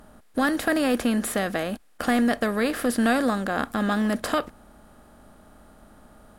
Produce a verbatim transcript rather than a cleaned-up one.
One twenty eighteen survey claimed that the reef was no longer among the top